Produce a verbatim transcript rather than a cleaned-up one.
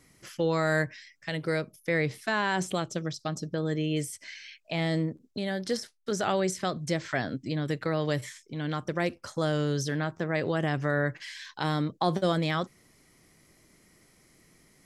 for, kind of grew up very fast, lots of responsibilities. And, you know, just was always felt different, you know, the girl with, you know, not the right clothes or not the right whatever. Um, although on the outside,